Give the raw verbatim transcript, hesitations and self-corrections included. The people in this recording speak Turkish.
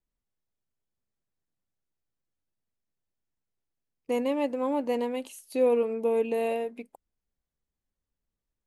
Denemedim ama denemek istiyorum. Böyle bir